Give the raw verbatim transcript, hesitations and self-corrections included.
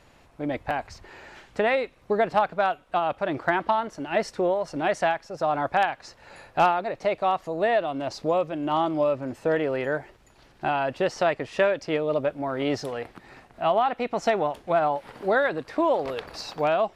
We make packs. Today we're going to talk about uh, putting crampons and ice tools and ice axes on our packs. Uh, I'm going to take off the lid on this woven non-woven thirty liter uh, just so I could show it to you a little bit more easily. A lot of people say, well, well, where are the tool loops? Well,